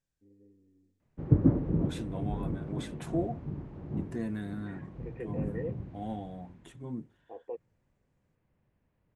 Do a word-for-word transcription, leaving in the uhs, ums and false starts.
오십 넘어가면 오십 초? 이때는 좀, 어, 지금